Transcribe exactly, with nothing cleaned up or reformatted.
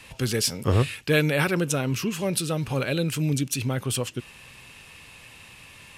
besessen. Aha. Denn er hatte mit seinem Schulfreund zusammen, Paul Allen, fünfundsiebzig Microsoft